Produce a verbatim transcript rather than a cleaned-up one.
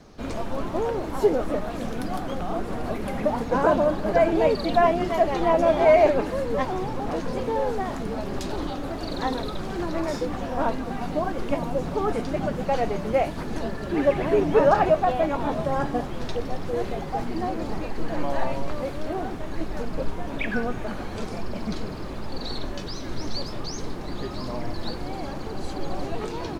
すいません。あ、本当だ、今一番いい時なので。あの、あ、そうですね、こうですね、こっちからですね。あ、よかった、よかった。思った。